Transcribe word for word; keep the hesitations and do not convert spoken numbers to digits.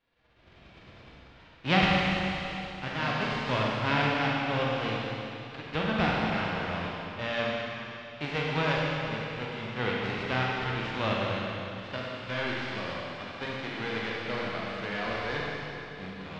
Yes, and now this one I am totally done about now. Um, is it worth looking through it? It starts pretty slow, doesn't it? It starts very slow. I think it really gets going about three hours in.